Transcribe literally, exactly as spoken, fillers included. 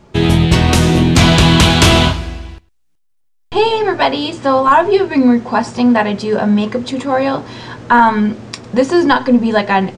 Hey everybody, so a lot of you have been requesting that I do a makeup tutorial. Um, this is not going to be like an